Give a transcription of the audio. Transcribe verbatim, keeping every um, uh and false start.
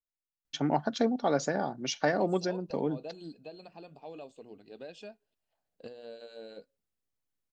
مش ما حدش هيموت على ساعة، مش حياة او موت زي ما انت بالظبط، ما هو ده قلت. ال- ده اللي انا حالا بحاول اوصله لك يا باشا. آه،